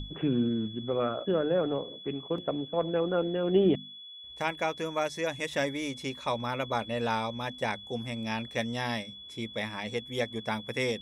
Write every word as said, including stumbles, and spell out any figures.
คือแบบว่าเชื่อแล้วเนาะเป็นคนซ้ำซ้อนแนวนั้นแนวนี้ท่านกล่าวถึงว่าเชื้อ เอช ไอ วี ที่เข้ามาระบาดในลาวมาจากกลุ่มแรงงานเคลื่อนย้ายที่ไปหาเฮ็ดเวียกอยู่ต่างประเทศ